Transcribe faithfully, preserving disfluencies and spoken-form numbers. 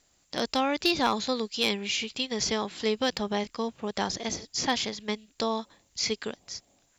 The authorities are also looking at restricting the sale of flavoured tobacco products as such as menthol cigarettes